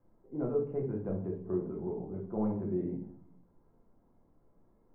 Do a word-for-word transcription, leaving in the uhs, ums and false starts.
you know, those cases don't disprove the rule. There's going to be